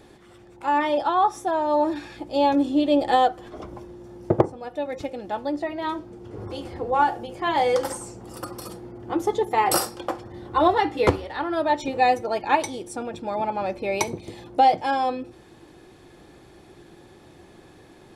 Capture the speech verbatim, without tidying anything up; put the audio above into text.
I also am heating up some leftover chicken and dumplings right now. Because I'm such a fatty. I'm on my period. I don't know about you guys, but like I eat so much more when I'm on my period. But um